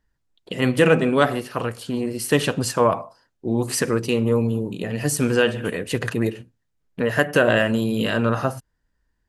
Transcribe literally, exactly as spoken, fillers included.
يعني مجرد إن الواحد يتحرك يستنشق بس هواء ويكسر روتين يومي، يعني يحسن مزاجه بشكل كبير. يعني حتى يعني أنا لاحظت